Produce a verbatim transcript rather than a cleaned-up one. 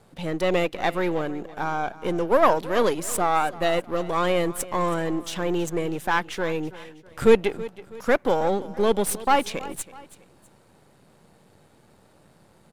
pandemic, everyone uh, in the world really saw that reliance on Chinese manufacturing could cripple global supply chains.